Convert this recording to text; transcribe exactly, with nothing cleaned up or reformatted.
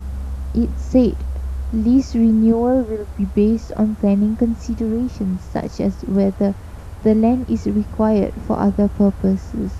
It said lease renewal will be based on planning considerations such as whether the land is required for other purposes.